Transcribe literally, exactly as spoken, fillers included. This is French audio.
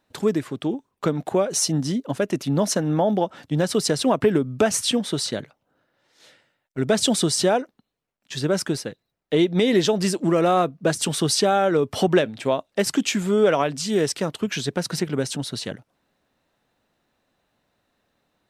trouvé des photos comme quoi Cindy, en fait, est une ancienne membre d'une association appelée le Bastion Social. Le Bastion Social, je ne sais pas ce que c'est. Et, mais les gens disent, oulala, Bastion Social, problème, tu vois. Est-ce que tu veux... Alors elle dit, est-ce qu'il y a un truc, je ne sais pas ce que c'est que le Bastion Social.